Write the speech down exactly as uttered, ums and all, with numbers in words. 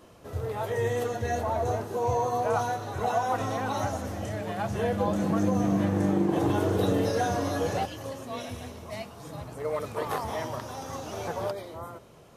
We don't want to break his camera.